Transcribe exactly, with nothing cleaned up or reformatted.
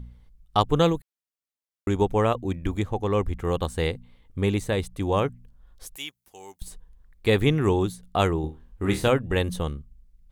আপোনালোকে কৰিব পৰা উদ্যোগীসকলৰ ভিতৰত আছে Melissa Stuart, Steve Forbes, Kevin ৰোজ, আৰু ৰিচাৰ্ড ব্ৰেনছন।